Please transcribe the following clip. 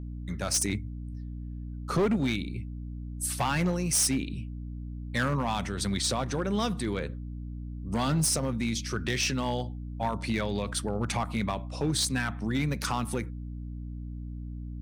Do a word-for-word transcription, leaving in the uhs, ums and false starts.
Dusty, could we finally see Aaron Rodgers, and we saw Jordan Love do it, run some of these traditional R P O looks where we're talking about post-snap, reading the conflict